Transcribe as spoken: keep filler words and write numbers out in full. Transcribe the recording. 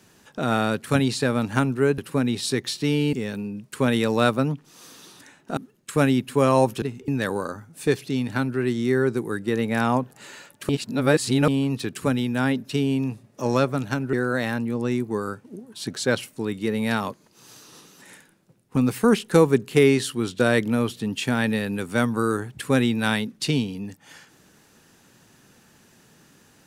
uh, twenty-seven hundred, twenty sixteen, in twenty eleven. Uh, twenty twelve, there were fifteen hundred a year that were getting out. twenty seventeen to twenty nineteen, eleven hundred a year annually were successfully getting out. When the first COVID case was diagnosed in China in November twenty nineteen,